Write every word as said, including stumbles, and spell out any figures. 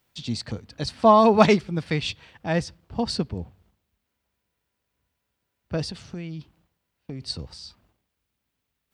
is cooked, as far away from the fish as possible. But it's a free food source.